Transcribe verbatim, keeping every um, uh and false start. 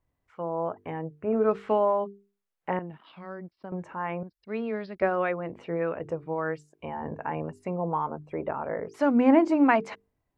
full and beautiful and hard sometimes. Three years ago, I went through a divorce and I am a single mom of three daughters. So managing my time